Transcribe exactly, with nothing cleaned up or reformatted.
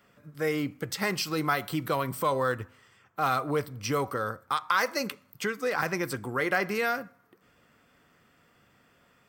they potentially might keep going forward uh, with Joker. I, I think, truthfully, I think it's a great idea.